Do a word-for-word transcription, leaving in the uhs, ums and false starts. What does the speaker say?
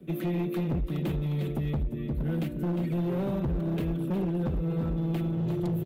كلمة كرهت الكلام اللي خلاني